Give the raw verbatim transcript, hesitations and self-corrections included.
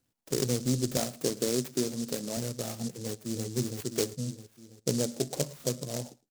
Der Energiebedarf der Welt wäre mit erneuerbaren Energien nicht zu decken, wenn der Pro-Kopf-Verbrauch